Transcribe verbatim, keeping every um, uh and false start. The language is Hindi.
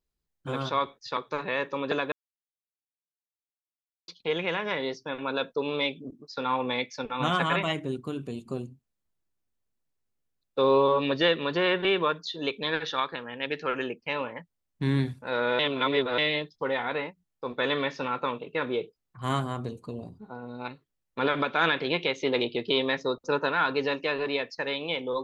मतलब हाँ। शौक शौक तो है, तो मुझे लगा खेल खेला जाए जिसमें मतलब तुम एक सुनाओ मैं एक सुनाऊं, हाँ ऐसा हाँ करें। भाई, बिल्कुल बिल्कुल। तो मुझे मुझे भी बहुत लिखने का शौक है, मैंने भी थोड़े लिखे हुए हैं। हम्म। अ, नाम भी में थोड़े आ रहे हैं, तो पहले मैं सुनाता हूँ, ठीक है अभी एक। हाँ हाँ बिल्कुल भाई। अ, मतलब बताना ठीक है कैसी लगी, क्योंकि मैं सोच रहा था ना आगे चल के अगर ये अच्छा रहेंगे, लोग